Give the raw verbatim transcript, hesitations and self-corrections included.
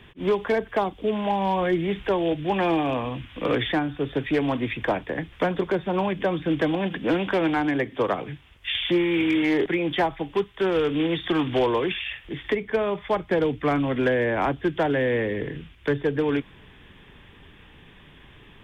eu cred că acum există o bună șansă să fie modificate, pentru că să nu uităm, suntem încă în an electoral. Și prin ce a făcut ministrul Boloș, strică foarte rău planurile atât ale P S D-ului